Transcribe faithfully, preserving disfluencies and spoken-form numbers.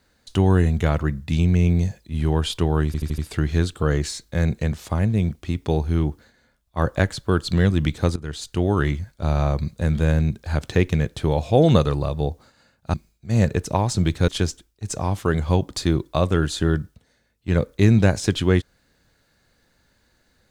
story and God redeeming your story through his grace, and, and finding people who are experts merely because of their story, um, and then have taken it to a whole nother level. Uh, man, it's awesome because it's just it's offering hope to others who are, you know, in that situation.